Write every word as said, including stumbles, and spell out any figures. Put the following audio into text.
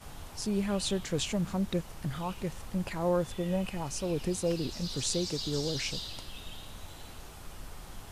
See how Sir Tristram hunteth, and hawketh, and cowereth within a castle with his lady, and forsaketh your worship.